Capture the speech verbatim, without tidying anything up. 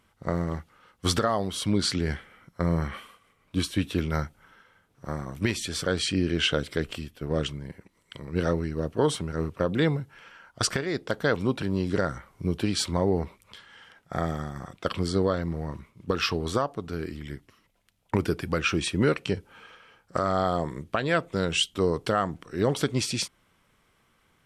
в здравом смысле действительно вместе с Россией решать какие-то важные мировые вопросы, мировые проблемы, а скорее это такая внутренняя игра внутри самого так называемого Большого Запада или вот этой большой семерки. Понятно, что Трамп, и он, кстати, не стесняется,